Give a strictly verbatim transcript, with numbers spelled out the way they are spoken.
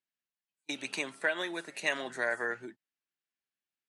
He became friendly with a camel driver who